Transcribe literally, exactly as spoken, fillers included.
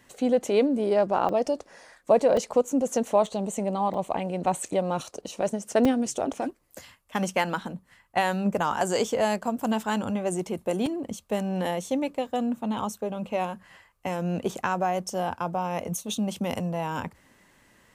viele Themen, die ihr bearbeitet. Wollt ihr euch kurz ein bisschen vorstellen, ein bisschen genauer darauf eingehen, was ihr macht? Ich weiß nicht, Svenja, möchtest du anfangen? Kann ich gern machen. Ähm, genau, also ich äh, komme von der Freien Universität Berlin. Ich bin äh, Chemikerin von der Ausbildung her. Ähm, ich arbeite aber inzwischen nicht mehr in der